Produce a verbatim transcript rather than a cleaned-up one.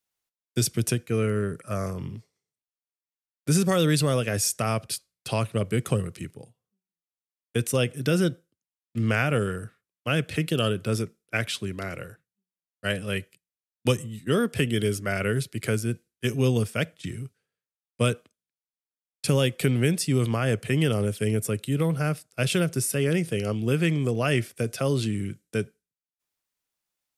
this particular, um, this is part of the reason why like I stopped talking about Bitcoin with people. It's like, it doesn't matter. My opinion on it doesn't actually matter, right? Like what your opinion is matters because it, it will affect you. But to like convince you of my opinion on a thing, it's like, you don't have, I shouldn't have to say anything. I'm living the life that tells you that